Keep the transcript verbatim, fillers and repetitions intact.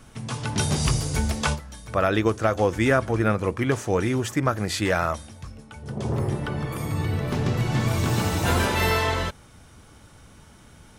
Παραλίγο τραγωδία από την ανατροπή λεωφορείου στη Μαγνησία.